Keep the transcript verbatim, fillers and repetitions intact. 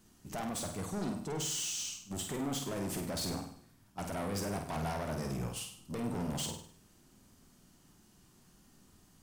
Invitamos a que juntos busquemos la edificación a través de la palabra de Dios. Ven con nosotros.